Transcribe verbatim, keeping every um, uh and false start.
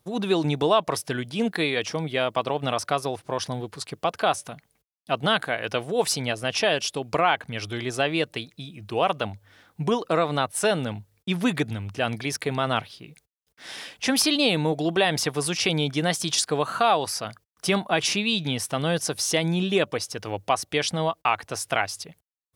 Вудвилл не была простолюдинкой, о чем я подробно рассказывал в прошлом выпуске подкаста. Однако это вовсе не означает, что брак между Елизаветой и Эдуардом был равноценным и выгодным для английской монархии. Чем сильнее мы углубляемся в изучение династического хаоса, тем очевиднее становится вся нелепость этого поспешного акта страсти.